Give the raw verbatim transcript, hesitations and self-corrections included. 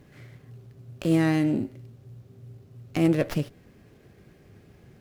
And I ended up taking